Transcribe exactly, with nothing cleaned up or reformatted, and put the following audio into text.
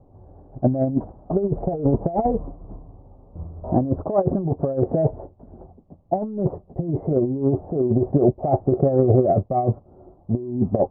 and then these cable ties, and it's quite a simple process. On this piece here you will see this little plastic area here above the box.